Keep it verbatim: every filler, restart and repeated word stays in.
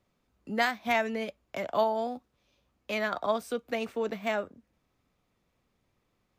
not having it at all. And I'm also thankful to have